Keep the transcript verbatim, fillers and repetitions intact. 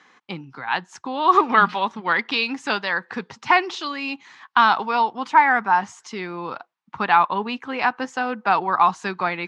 in grad school. We're both working, so there could potentially uh, we'll we'll try our best to put out a weekly episode, but we're also going to